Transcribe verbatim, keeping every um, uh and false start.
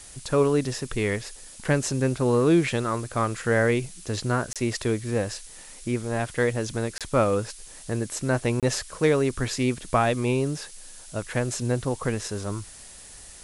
It totally disappears. Transcendental illusion, on the contrary, does not cease to exist, even after it has been exposed, and its nothingness clearly perceived by means of transcendental criticism.